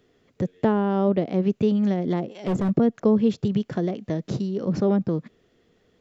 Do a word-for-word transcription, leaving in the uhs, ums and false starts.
the tile the everything like like example go H_D_B collect the key also want to